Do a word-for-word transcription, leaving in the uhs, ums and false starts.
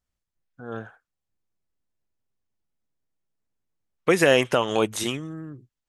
Ah. Pois é, então, Odin.